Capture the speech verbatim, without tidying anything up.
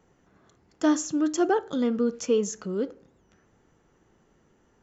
Does Murtabak Lembu taste good?